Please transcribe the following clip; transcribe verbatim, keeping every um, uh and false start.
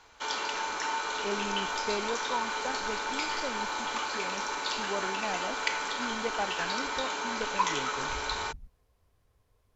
El ministerio consta de quince instituciones subordinadas y un departamento independiente.